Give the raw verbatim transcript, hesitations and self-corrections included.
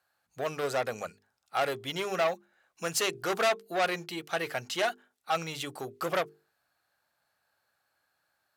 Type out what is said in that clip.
बन्द जादोंमोन आरो बिनि उनाव मोनसे गोब्राब वारेन्टी फारिखान्थिया आंनि जिउखौ गोब्राब